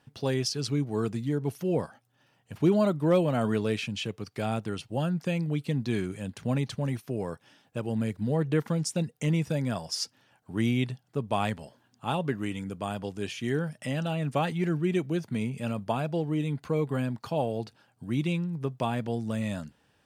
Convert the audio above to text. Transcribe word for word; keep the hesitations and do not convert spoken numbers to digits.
place as we were the year before. If we want to grow in our relationship with God, there's one thing we can do in twenty twenty-four that will make more difference than anything else. Read the Bible. I'll be reading the Bible this year, and I invite you to read it with me in a Bible reading program called Reading the Bible Land.